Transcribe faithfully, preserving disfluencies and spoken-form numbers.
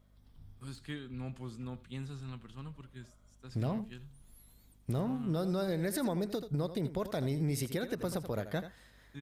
Es que no, pues no piensas en la persona porque estás siendo ¿No? infiel. No, no, no, en ese momento no te importa, ni, ni siquiera te pasa por acá.